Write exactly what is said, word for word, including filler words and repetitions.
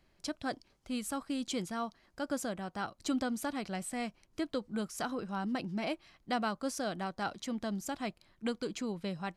chấp thuận thì sau khi chuyển giao, các cơ sở đào tạo, trung tâm sát hạch lái xe tiếp tục được xã hội hóa mạnh mẽ, đảm bảo cơ sở đào tạo, trung tâm sát hạch được tự chủ về hoạt